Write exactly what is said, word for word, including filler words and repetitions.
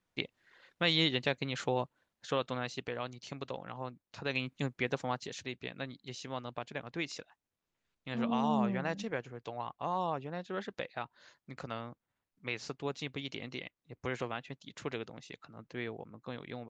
点。万一人家跟你说说了东南西北，然后你听不懂，然后他再给你用别的方法解释了一遍，那你也希望能把这两个对起来。应该说哦，原来嗯，这边就是东啊，哦，原来这边是北啊。你可能每次多进步一点点，也不是说完全抵触这个东西，可能对我们更有用吧。